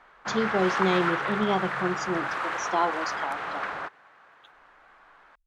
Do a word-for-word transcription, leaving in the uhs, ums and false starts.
Tebow's name with any other consonant of a Star Wars character.